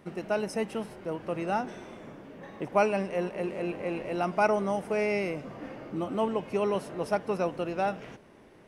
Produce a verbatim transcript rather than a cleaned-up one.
Ante tales hechos de autoridad, el cual el, el, el, el, el amparo no fue, no, no bloqueó los, los actos de autoridad